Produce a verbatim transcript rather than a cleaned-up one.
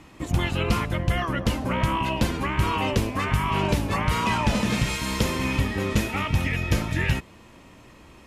Whizzing like a miracle round, round, round, round. I'm getting dizzy.